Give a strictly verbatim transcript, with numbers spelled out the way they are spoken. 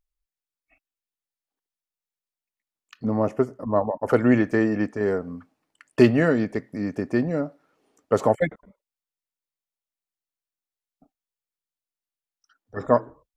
Non, moi, je pense, bah, bah, en fait, lui, il était, il était euh, teigneux, il était, il était teigneux, hein. Parce qu'en fait, parce qu'en